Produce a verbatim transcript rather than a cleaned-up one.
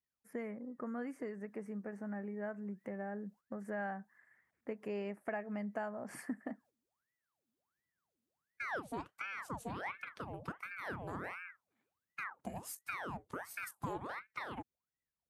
Sí, como dices, de que sin personalidad literal, o sea, de que fragmentados.